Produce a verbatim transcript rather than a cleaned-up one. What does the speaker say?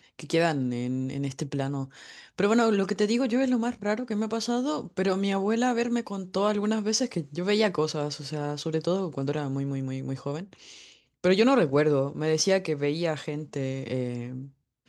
que quedan en, en este plano. Pero bueno, lo que te digo yo es lo más raro que me ha pasado, pero mi abuela, a ver, me contó algunas veces que yo veía cosas, o sea, sobre todo cuando era muy, muy, muy, muy joven. Pero yo no recuerdo, me decía que veía gente,